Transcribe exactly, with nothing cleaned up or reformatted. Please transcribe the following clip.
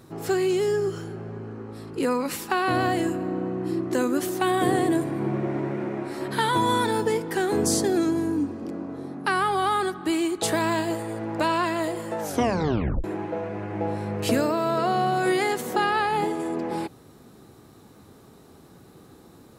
For you, you're a fire, the refiner. I wanna be consumed, I wanna be tried by fire, purified.